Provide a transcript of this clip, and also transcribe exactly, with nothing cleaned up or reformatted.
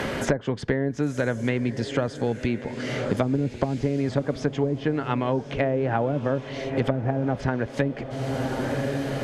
sexual experiences that have made me distrustful of people. If I'm in a spontaneous hookup situation, I'm okay. However, if I've had enough time to think